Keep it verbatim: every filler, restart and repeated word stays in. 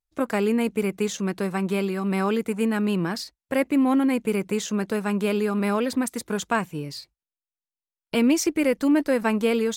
προκαλεί να υπηρετήσουμε το Ευαγγέλιο με όλη τη δύναμή μας, πρέπει μόνο να υπηρετήσουμε το Ευαγγέλιο με όλες μας τις προσπάθειες. Εμείς υπηρετούμε το Ευαγγέλιο